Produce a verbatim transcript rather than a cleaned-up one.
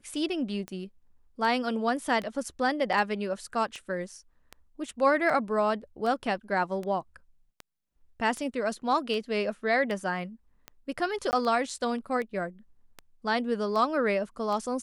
exceeding beauty, lying on one side of a splendid avenue of Scotch firs, which border a broad, well-kept gravel walk. Passing through a small gateway of rare design, we come into a large stone courtyard, lined with a long array of colossal